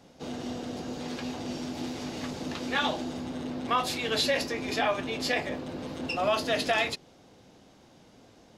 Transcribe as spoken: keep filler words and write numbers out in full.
Nou, maat vierenzestig, ik zou het niet zeggen, maar was destijds